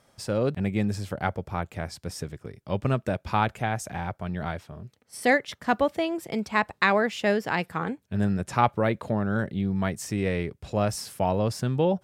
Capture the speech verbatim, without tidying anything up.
episode. And again, this is for Apple Podcasts specifically. Open up that podcast app on your iPhone. Search Couple Things and tap our show's icon. And then in the top right corner, you might see a plus follow symbol.